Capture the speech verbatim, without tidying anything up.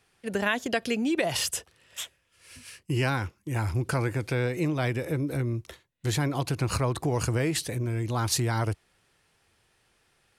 Het draadje, dat klinkt niet best. Ja, ja hoe kan ik het uh, inleiden? Um, um, we zijn altijd een groot koor geweest. En uh, de laatste jaren